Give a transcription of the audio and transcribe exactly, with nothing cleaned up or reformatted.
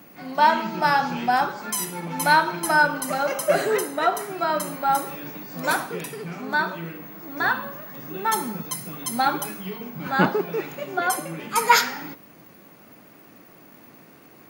Mum, mum, mum. Mum, mum, mum. Mum, mum, mum. Mum, mum, mum, mum. Mum, mum, mum.